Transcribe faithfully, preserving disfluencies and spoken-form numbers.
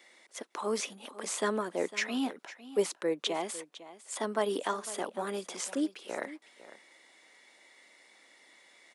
Supposing it was some other tramp, whispered Jess. Somebody else that wanted to sleep here.